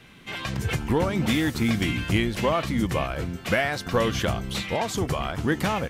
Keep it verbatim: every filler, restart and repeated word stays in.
Growing Deer T V is brought to you by Bass Pro Shops, also by Ricotta,